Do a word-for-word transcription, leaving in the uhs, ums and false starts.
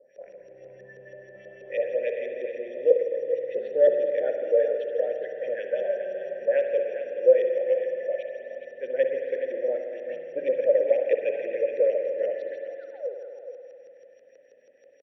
And, and if, you, if you look historically at the way this project panned out, NASA was way behind the question. In nineteen sixty-one, didn't even have a rocket that could get off the ground.